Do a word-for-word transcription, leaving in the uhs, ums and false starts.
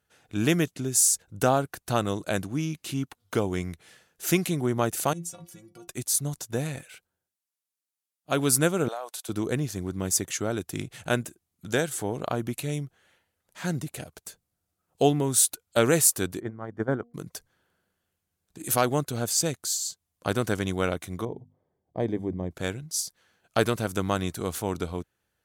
limitless, dark tunnel, and we keep going, thinking we might find something, but it's not there. I was never allowed to do anything with my sexuality, and therefore I became handicapped, almost arrested in my development. If I want to have sex, I don't have anywhere I can go. I live with my parents. I don't have the money to afford a hotel.